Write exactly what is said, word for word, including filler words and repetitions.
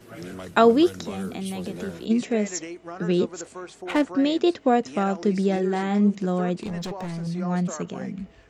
A weekend and negative interest rates have made it worthwhile to be a landlord in Japan once again.